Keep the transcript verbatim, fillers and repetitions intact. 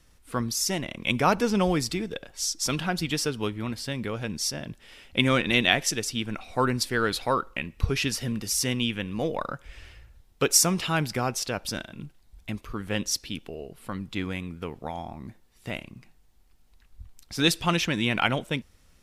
from sinning. And God doesn't always do this. Sometimes he just says, well, if you want to sin, go ahead and sin. And, you know, in, in Exodus, he even hardens Pharaoh's heart and pushes him to sin even more. But sometimes God steps in and prevents people from doing the wrong thing. So this punishment at the end, I don't think